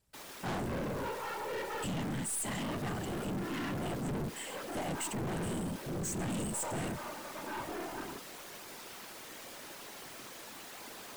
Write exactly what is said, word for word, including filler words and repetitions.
And I'm sad about it. I didn't have the, the extra money slaves, but